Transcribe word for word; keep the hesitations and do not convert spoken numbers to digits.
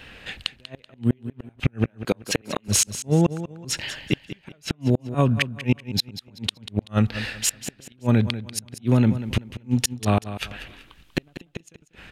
Today I'm really wrapping around goal setting on the small levels. If you have some wild dreams in twenty twenty-one, something that you want to do, you want to put into life, then I think this is